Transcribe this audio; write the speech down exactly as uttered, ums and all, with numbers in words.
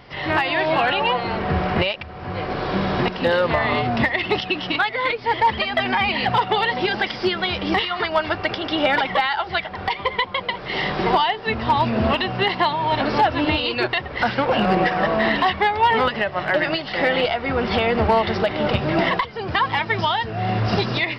Are you recording it? Nick? No, Mom. My daddy said that the other night. Oh, what is, he was like, he's the, only, he's the only one with the kinky hair like that. I was like, why is it called, what is the hell, what does that mean? I don't even know. I remember I'm gonna look it up on Urban If it means curly, everyone's hair in the world is like kinky. Not everyone. You're